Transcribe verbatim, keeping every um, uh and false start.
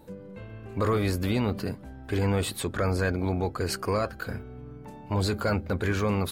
Брови сдвинуты, переносицу пронзает глубокая складка. Музыкант напряженно